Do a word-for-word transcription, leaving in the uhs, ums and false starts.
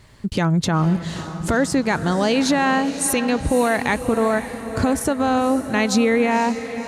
Pyeongchang. First, we've got Malaysia, Singapore, Ecuador, Kosovo, Nigeria,